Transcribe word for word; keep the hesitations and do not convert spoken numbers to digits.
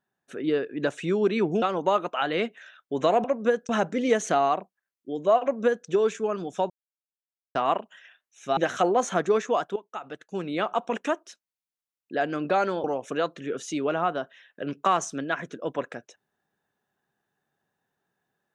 لفيوري وهو كانوا ضاغط عليه وضربتها باليسار وضربت جوشوا المفضل يسار. فإذا خلصها جوشوا أتوقع بتكون يا أبركت لأنهم كانوا في رياضة اليو اف سي ولا هذا المقاس من ناحية الأبركت